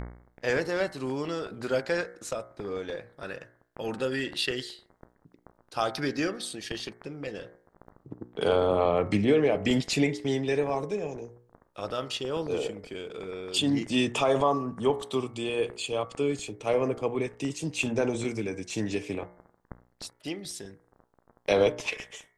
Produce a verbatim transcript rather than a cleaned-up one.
Evet evet, ruhunu Drak'a sattı böyle. Hani orada bir şey takip ediyor musun? Şaşırttın beni. Ee, biliyorum ya, Bing Chilling mimleri vardı ya hani. Adam şey oldu Ee, çünkü e, Çin, bir e, Tayvan yoktur diye şey yaptığı için, Tayvan'ı kabul ettiği için Çin'den özür diledi. Çince filan. ciddi misin? Evet.